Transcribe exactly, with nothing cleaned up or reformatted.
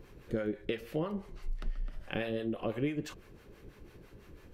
go F one, and I could either